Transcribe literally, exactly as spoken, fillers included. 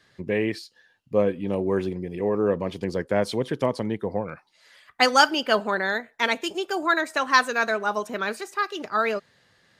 base, but you know, where's he going to be in the order? A bunch of things like that. So what's your thoughts on Nico Hoerner? I love Nico Hoerner, and I think Nico Hoerner still has another level to him. I was just talking to Ariel